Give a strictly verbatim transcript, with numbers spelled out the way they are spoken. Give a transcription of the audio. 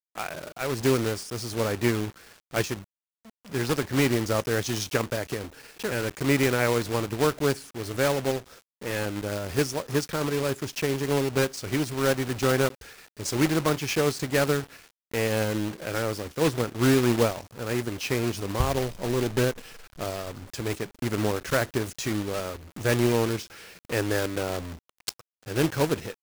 I, I was doing this. This is what I do. I should, there's other comedians out there. I should just jump back in. Sure. And a comedian I always wanted to work with was available, and uh, his his comedy life was changing a little bit, so he was ready to join up. And so we did a bunch of shows together, and and I was like, those went really well. And I even changed the model a little bit um, to make it even more attractive to uh, venue owners. And then um, and then COVID hit.